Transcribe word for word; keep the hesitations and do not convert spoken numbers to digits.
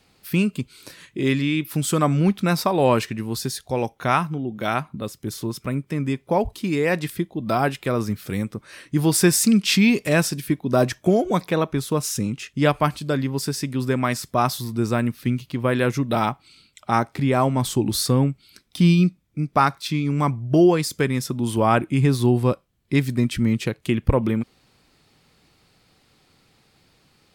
thinking, ele funciona muito nessa lógica de você se colocar no lugar das pessoas para entender qual que é a dificuldade que elas enfrentam e você sentir essa dificuldade como aquela pessoa sente e a partir dali você seguir os demais passos do design thinking que vai lhe ajudar a criar uma solução que impacte em uma boa experiência do usuário e resolva evidentemente aquele problema.